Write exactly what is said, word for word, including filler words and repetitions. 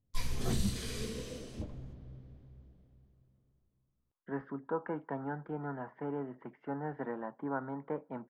Resultó que el cañón tiene una serie de secciones relativamente empinadas.